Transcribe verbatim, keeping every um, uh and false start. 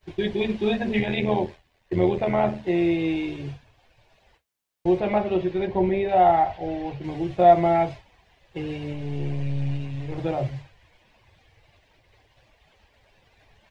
Tú, tú, tú dices, Miguel dijo que me gusta más, eh, me gusta más los sitios de comida o si me gusta más eh, los restaurantes.